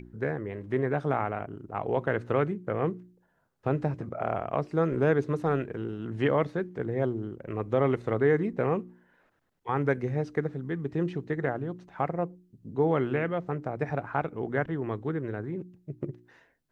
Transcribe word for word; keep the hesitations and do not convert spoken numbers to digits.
قدام، يعني الدنيا داخله على الواقع الافتراضي، تمام. فانت هتبقى اصلا لابس مثلا الفي ار سيت اللي هي النضاره الافتراضيه دي، تمام. وعندك جهاز كده في البيت بتمشي وبتجري عليه وبتتحرك جوه اللعبه، فانت هتحرق حرق وجري ومجهود ابن الذين.